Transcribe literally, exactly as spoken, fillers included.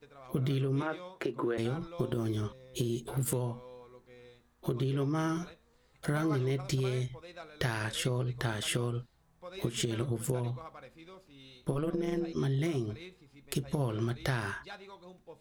Odiloma kegueyo odonyo y uvo. Odiloma rangenetie ta shol ta shol ochelo uvo. Polonen maleng que pol mata